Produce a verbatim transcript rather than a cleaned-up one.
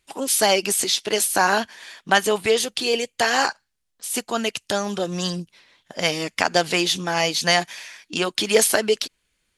consegue se expressar, mas eu vejo que ele está se conectando a mim, é, cada vez mais, né? E eu queria saber